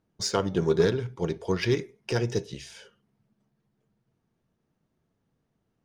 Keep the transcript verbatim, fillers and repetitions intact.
servi de modèle pour les projets caritatifs.